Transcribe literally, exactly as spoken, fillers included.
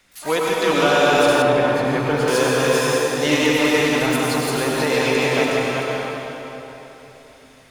Fue titular de la generación precedente, Lidia fue gimnasta suplente en